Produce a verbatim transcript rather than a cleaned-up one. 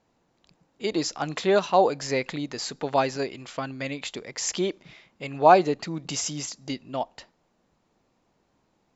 It is unclear how exactly the supervisor in front managed to escape and why the two deceased did not